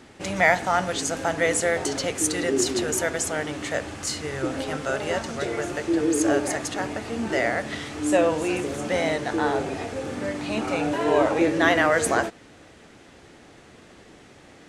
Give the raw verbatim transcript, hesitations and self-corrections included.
Marathon, which is a fundraiser to take students to a service learning trip to Cambodia to work with victims of sex trafficking there. So we've been um, painting for, we have nine hours left.